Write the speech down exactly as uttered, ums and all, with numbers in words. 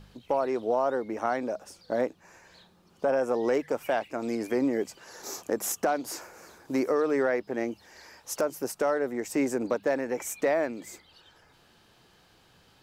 body of water behind us, right? That has a lake effect on these vineyards. It stunts the early ripening, stunts the start of your season, but then it extends